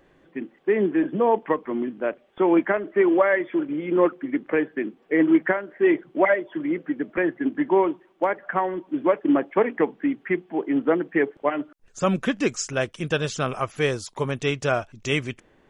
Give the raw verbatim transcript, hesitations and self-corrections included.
Then there's no problem with that. So we can't say why should he not be the president, and we can't say why should he be the president, because what counts is what the majority of the people in ZANU-P F want. Some critics, like international affairs commentator David